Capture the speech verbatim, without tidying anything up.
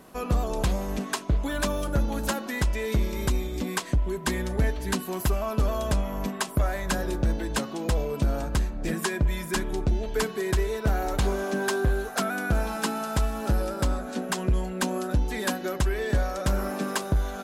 We don't know what's a pity. We've been waiting for so long. Finally, baby, Jacola. There's a busy cuckoo, Pepe de la go. Ah, Mulungu, Tianga prayer.